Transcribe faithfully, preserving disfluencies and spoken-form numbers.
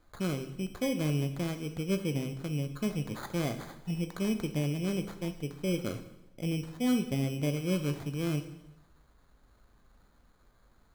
Come, we told them that God would deliver them from their present distress, and had granted them an unexpected favor, and informed them that a river should run